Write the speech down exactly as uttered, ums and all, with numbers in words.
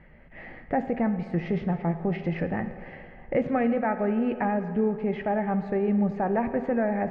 دست کم بیست و شش نفر کشته شدند. اسماعیل بقایی از دو کشور همسایه مسلح به سلاح